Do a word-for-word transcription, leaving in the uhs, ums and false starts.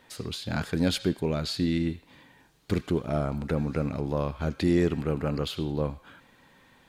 Seterusnya akhirnya spekulasi, berdoa, mudah-mudahan Allah hadir, mudah-mudahan Rasulullah